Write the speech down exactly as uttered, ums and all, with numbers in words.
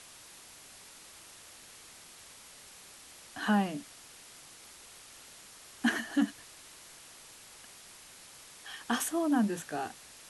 はい。あ、そうなんですか。